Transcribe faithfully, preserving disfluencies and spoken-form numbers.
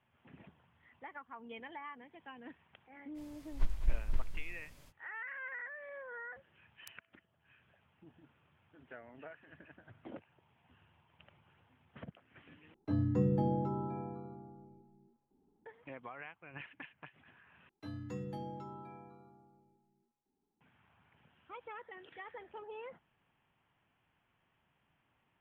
Lá cầu Hồng về nó la nữa cho coi nữa. Ờ, bắt chí đi. Xin chào ông bác. Nghe bỏ rác ra nè. Hi Jonathan, Jonathan, come here.